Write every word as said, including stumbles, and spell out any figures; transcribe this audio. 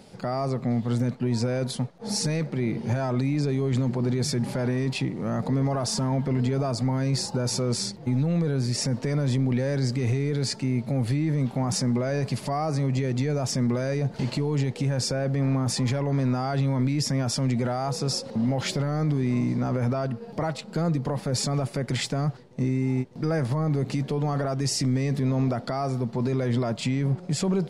casa com o presidente Luiz Edson, sempre realiza, e hoje não poderia ser diferente, a comemoração pelo Dia das Mães dessas inúmeras e centenas de mulheres guerreiras que convivem com a Assembleia, que fazem o dia a dia da Assembleia e que hoje aqui recebem uma singela homenagem, uma missa em ação de graças, mostrando e, na verdade, praticando e professando a fé cristã e levando aqui todo um agradecimento em nome da Casa, do Poder Legislativo e, sobretudo,